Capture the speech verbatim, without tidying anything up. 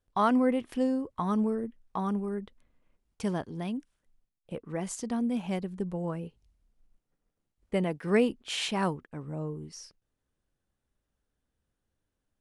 Onward it flew, onward, onward, till at length it rested on the head of the boy. Then a great shout arose.